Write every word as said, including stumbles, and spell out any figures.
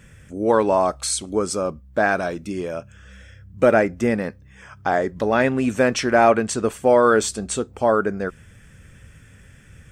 warlocks was a bad idea, but I didn't. I blindly ventured out into the forest and took part in their